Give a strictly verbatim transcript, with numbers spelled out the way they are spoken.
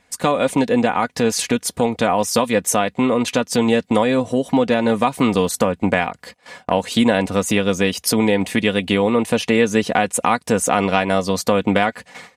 Moskau öffnet in der Arktis Stützpunkte aus Sowjetzeiten und stationiert neue hochmoderne Waffen, so Stoltenberg. Auch China interessiere sich zunehmend für die Region und verstehe sich als Arktis-Anrainer, so Stoltenberg.